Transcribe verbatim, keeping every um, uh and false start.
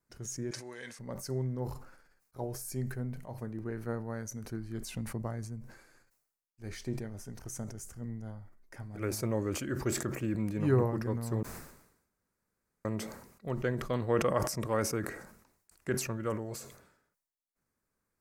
interessiert, wo ihr Informationen noch rausziehen könnt, auch wenn die Waiver Wires natürlich jetzt schon vorbei sind. Vielleicht steht ja was Interessantes drin, da kann man... Vielleicht sind noch welche übrig geblieben, die noch ja, eine gute genau. Option sind. Und denkt dran, heute achtzehn Uhr dreißig geht's schon wieder los.